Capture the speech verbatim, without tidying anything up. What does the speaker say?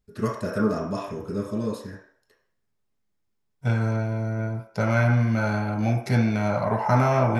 بتروح تعتمد على البحر وكده خلاص يعني. آه، تمام. آه، ممكن آه، أروح أنا